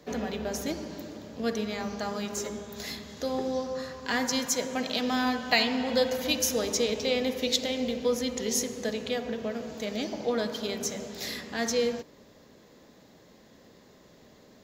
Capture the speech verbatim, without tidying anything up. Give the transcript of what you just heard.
તમારી પાસે વધીને આવતા હોય છે। તો આ જે છે પણ એમાં ટાઈમ મુદત ફિક્સ હોય છે, એટલે એને ફિક્સ ટાઈમ ડિપોઝિટ રિસિપ્ટ તરીકે આપણે પણ તેને ઓળખીએ છીએ। આ જે